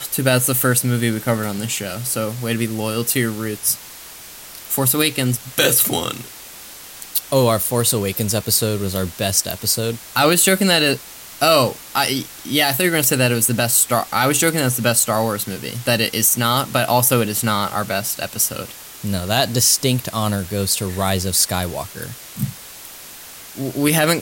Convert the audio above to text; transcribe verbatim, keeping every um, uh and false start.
Too bad it's the first movie we covered on this show, so way to be loyal to your roots. Force Awakens, best one. Oh, our Force Awakens episode was our best episode? I was joking that it... Oh, I yeah, I thought you were going to say that it was the best Star... I was joking that it's the best Star Wars movie. That it is not, but also it is not our best episode. No, that distinct honor goes to Rise of Skywalker. We haven't